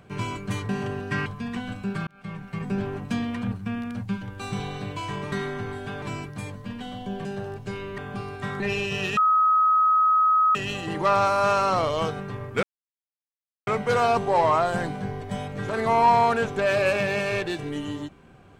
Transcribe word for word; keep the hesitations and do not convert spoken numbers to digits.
He was a little bit of boy sitting on his daddy's knee.